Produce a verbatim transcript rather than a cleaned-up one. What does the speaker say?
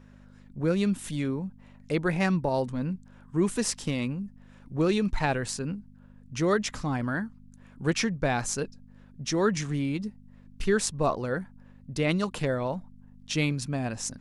William Few, Abraham Baldwin, Rufus King, William Patterson, George Clymer, Richard Bassett, George Reed, Pierce Butler, Daniel Carroll, James Madison.